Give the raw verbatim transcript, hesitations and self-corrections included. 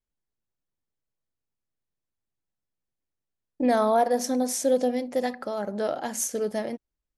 No, guarda, sono assolutamente d'accordo, assolutamente.